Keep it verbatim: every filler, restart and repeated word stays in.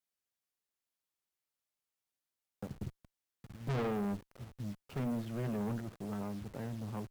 The game is really wonderful, uh, but I don't know how